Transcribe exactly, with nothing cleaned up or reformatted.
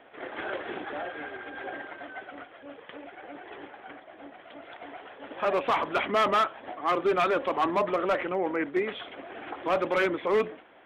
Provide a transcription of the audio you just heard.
هذا صاحب الحمامة عارضين عليه طبعا مبلغ لكن هو ما يبيش، وهذا ابراهيم سعود